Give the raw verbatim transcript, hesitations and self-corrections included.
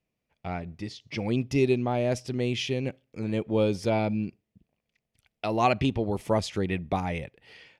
uh, disjointed in my estimation, and it was um, a lot of people were frustrated by it.